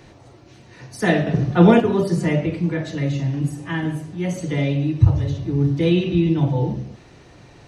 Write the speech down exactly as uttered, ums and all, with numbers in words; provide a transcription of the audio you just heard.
So, I wanted to also say a big congratulations, as yesterday you published your debut novel,